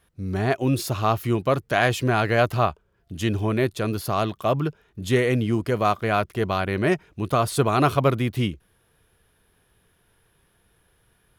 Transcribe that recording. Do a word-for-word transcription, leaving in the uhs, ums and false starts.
میں ان صحافیوں پر طیش میں آ گیا تھا جنہوں نے چند سال قبل جے این یو کے واقعات کے بارے میں متعصبانہ خبر دی تھی۔